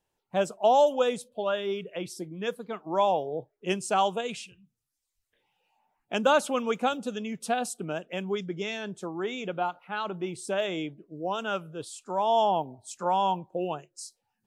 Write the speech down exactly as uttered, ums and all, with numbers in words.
has always played a significant role in salvation. And thus, when we come to the New Testament and we begin to read about how to be saved, one of the strong, strong points